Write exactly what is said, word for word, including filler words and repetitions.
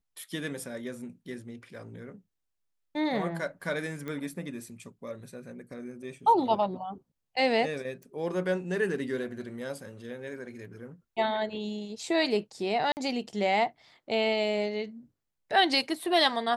Türkiye'de mesela yazın gezmeyi planlıyorum. Ama Hmm. Ka- Karadeniz bölgesine gidesim çok var. Mesela sen de Karadeniz'de yaşıyorsun Allah biliyorum. Allah. Evet. Evet. Orada ben nereleri görebilirim ya sence? Nerelere gidebilirim? Yani şöyle ki öncelikle eee, öncelikle Sümele